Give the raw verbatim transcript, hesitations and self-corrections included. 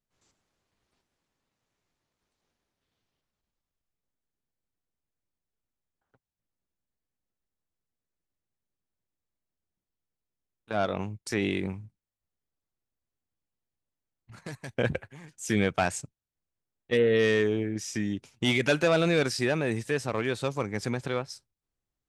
Claro, sí, sí me pasa. Eh, sí. ¿Y qué tal te va en la universidad? Me dijiste desarrollo de software, ¿en qué semestre vas?